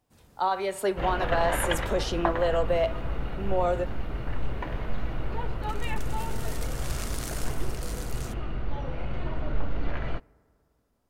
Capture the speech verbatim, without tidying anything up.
Obviously, one of us is pushing a little bit more than...